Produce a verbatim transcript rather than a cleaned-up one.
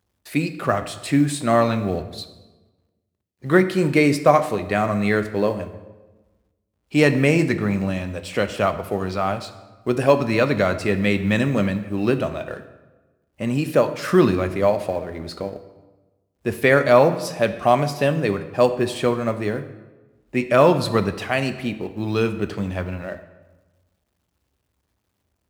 feet crouched two snarling wolves. The great king gazed thoughtfully down on the earth below him. He had made the green land that stretched out before his eyes. With the help of the other gods, he had made men and women who lived on that earth, and he felt truly like the Allfather he was called. The fair elves had promised him they would help his children of the earth. The elves were the tiny people who lived between heaven and earth.